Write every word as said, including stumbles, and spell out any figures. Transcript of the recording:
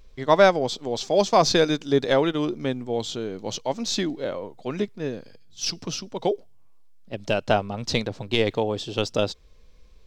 Det kan godt være, at vores, vores forsvar ser lidt, lidt ærgerligt ud, men vores, øh, vores offensiv er jo grundlæggende super, super god. Jamen, der, der er mange ting, der fungerer i går. Jeg synes også, der er